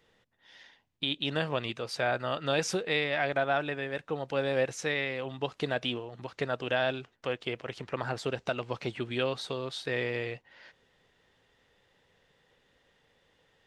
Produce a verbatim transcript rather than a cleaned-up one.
Y, y no es bonito, o sea, no, no es eh, agradable de ver cómo puede verse un bosque nativo, un bosque natural, porque por ejemplo más al sur están los bosques lluviosos. eh,